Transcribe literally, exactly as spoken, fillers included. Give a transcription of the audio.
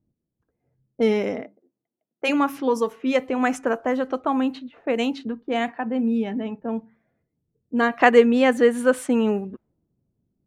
Eh, tem uma filosofia, tem uma estratégia totalmente diferente do que é a academia, né, então, na academia, às vezes, assim, o